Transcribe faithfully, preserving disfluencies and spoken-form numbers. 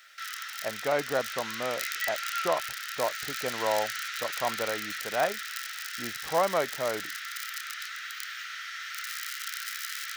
and go grab some merch at shop dot pick and roll dot com dot a u today. Use promo code